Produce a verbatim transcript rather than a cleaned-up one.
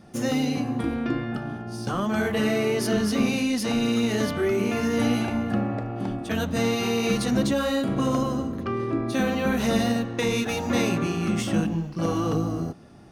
Summer days as easy as breathing. Turn a page in the giant book. Turn your head, baby, maybe you shouldn't look.